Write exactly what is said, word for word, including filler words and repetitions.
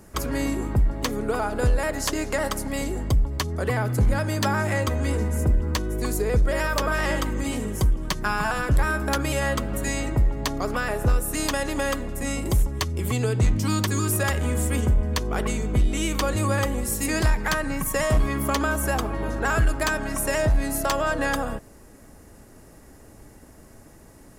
To me, even though I don't let this shit get to me, but they have to get me by enemies. Still say a prayer for my enemies. I can't tell me anything, cause my eyes don't see many, many things. If you know the truth, it will set you free. Why do you believe only when you see? Feel like I need saving from myself, but now look at me saving someone else.